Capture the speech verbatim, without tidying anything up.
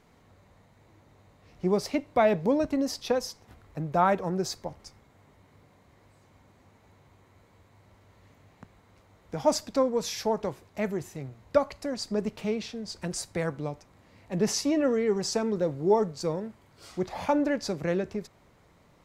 He was hit by a bullet in his chest and died on the spot. The hospital was short of everything: doctors, medications, and spare blood. And the scenery resembled a war zone with hundreds of relatives